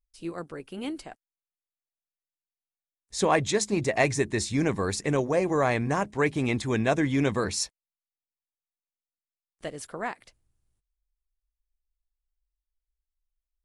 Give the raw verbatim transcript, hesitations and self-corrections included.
you are breaking into. So I just need to exit this universe in a way where I am not breaking into another universe. That is correct.